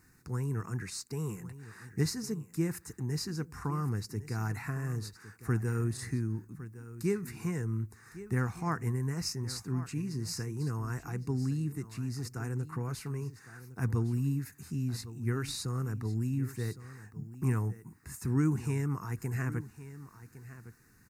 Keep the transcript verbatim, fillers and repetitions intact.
explain or understand. This is a gift and this is a promise that God has for those who give him their heart. And in essence, through Jesus, say, you know, I, I believe that Jesus died on the cross for me. I believe he's your son. I believe that, you know, through him I can have a